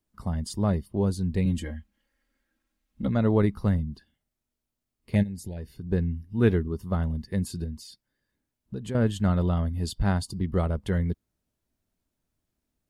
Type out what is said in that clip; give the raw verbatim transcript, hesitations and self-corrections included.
client's life was in danger, no matter what he claimed. Cannon's life had been littered with violent incidents, the judge not allowing his past to be brought up during the